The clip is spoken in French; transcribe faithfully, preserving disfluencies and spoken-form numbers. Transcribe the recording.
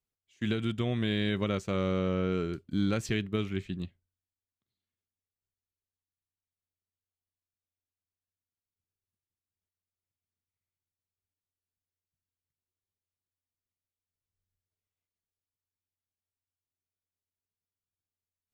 Je suis là-dedans, mais voilà, ça, la série de base, je l'ai finie.